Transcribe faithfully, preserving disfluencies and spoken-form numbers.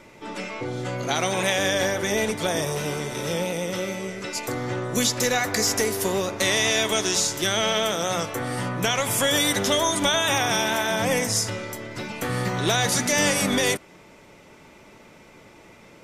But I don't have any plans. Wish that I could stay forever this young, not afraid to close my eyes. Life's a game made